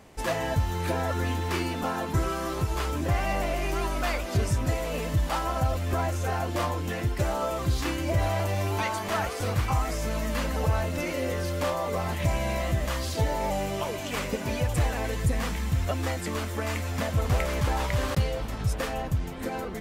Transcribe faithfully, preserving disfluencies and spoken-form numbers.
Steph Curry be my roommate. roommate. Just name a price I won't negotiate. Fixed price. Some awesome new ideas for a handshake. Okay. To be a ten out of ten, a mentor and friend, never worry about the